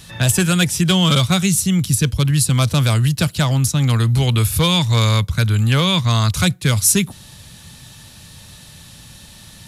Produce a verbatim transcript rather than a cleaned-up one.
C'est un accident rarissime qui s'est produit ce matin vers huit heures quarante-cinq dans le bourg de Fort, euh, près de Niort. Un tracteur s'est